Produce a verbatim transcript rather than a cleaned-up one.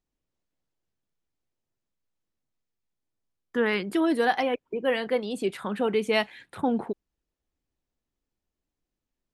对，你就会觉得，哎呀，一个人跟你一起承受这些痛苦。